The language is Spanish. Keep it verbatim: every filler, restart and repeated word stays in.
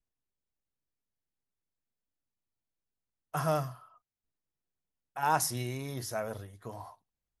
Ajá. Ah, sí, sabe rico.